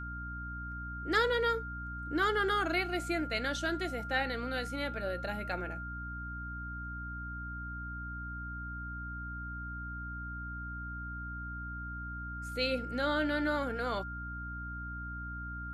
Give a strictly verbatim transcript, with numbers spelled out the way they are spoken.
No, no, no. No, no, no, re reciente. No, yo antes estaba en el mundo del cine, pero detrás de cámara. Sí, no, no, no, no.